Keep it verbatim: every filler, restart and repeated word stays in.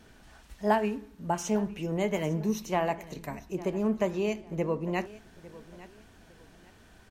L'avi va ser un pioner de la indústria elèctrica i tenia un taller de bobinatge.